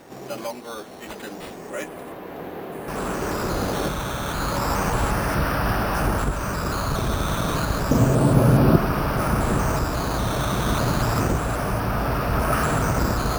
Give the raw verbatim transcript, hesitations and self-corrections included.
the longer distance, right?